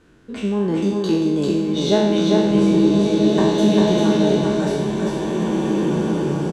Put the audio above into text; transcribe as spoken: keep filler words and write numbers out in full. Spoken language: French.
Le document n'indique qu'il n'est jamais, jamais activé.